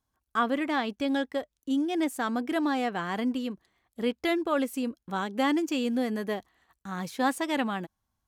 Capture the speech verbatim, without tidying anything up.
അവരുടെ ഐറ്റങ്ങൾക്ക് ഇങ്ങനെ സമഗ്രമായ വാറന്റിയും, റിട്ടേൺ പോളിസിയും വാഗ്ദാനം ചെയ്യുന്നു എന്നത് ആശ്വാസകരമാണ്.